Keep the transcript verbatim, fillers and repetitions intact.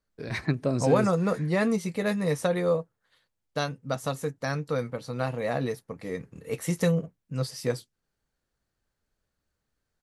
O Entonces, bueno, no, ya ni siquiera es necesario tan, basarse tanto en personas reales, porque existen, no sé si has